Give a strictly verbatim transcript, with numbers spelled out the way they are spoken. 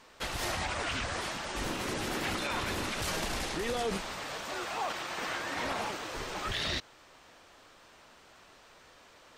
Reload.